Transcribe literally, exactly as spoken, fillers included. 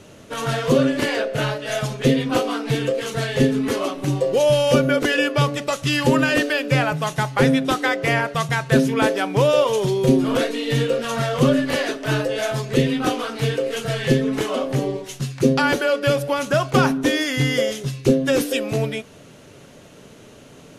Não é ouro nem é prata, é um berimbau maneiro que eu ganhei do meu amor. Oi, meu berimbau que toca Iuna e Benguela, toca paz e toca guerra, toca até chula de amor. Não é dinheiro, não é ouro nem é prata, é um berimbau maneiro que eu ganhei do meu amor. Ai meu Deus, quando eu parti desse mundo